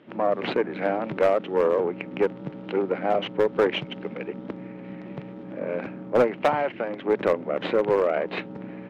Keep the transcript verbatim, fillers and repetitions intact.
Model city town, God's world, we can get through the House Appropriations Committee. Uh, well, I think five things we're talking about: civil rights,